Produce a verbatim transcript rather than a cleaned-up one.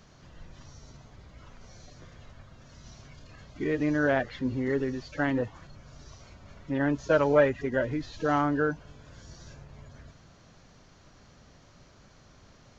Good interaction here. They're just trying to, in their unsettled way, figure out who's stronger.